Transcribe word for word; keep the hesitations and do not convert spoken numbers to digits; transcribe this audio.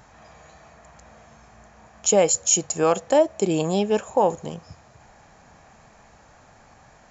часть четвертая трения верховный